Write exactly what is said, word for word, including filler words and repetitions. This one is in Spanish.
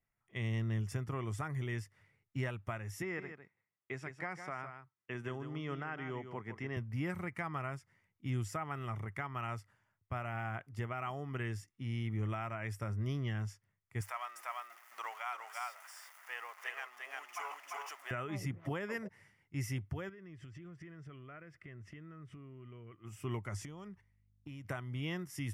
en el centro de Los Ángeles y al parecer esa, esa casa, casa es de un, un millonario, millonario porque, porque tiene diez recámaras y usaban las recámaras para llevar a hombres y violar a estas niñas que estaban, estaban drogadas. Pero tengan, tengan mucho, mucho cuidado. Y si pueden, y si pueden y sus hijos tienen celulares, que enciendan su, lo, su locación. Y también si